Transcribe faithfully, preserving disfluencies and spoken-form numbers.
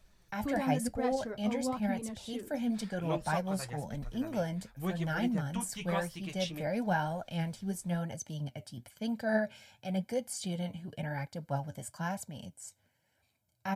After high school, Andrew's parents paid for him to go to a Bible school in England for nine months, where he did very well, and he was known as being a deep thinker and a good student who interacted well with his classmates.